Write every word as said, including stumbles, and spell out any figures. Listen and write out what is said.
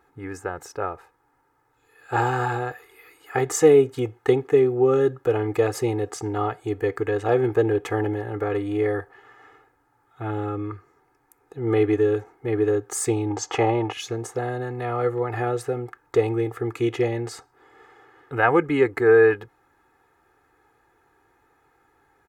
use that stuff? Uh, I'd say you'd think they would, but I'm guessing it's not ubiquitous. I haven't been to a tournament in about a year. Um, maybe the maybe the scene's changed since then, and now everyone has them dangling from keychains. That would be a good